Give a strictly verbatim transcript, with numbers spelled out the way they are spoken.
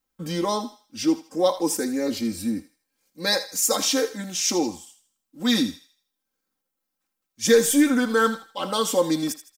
diront, je crois au Seigneur Jésus. Mais sachez une chose, oui, Jésus lui-même, pendant son ministère,